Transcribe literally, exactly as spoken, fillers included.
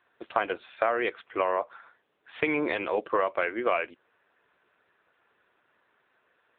Find a Safari Explorer, Singing an Opera by Vivaldi.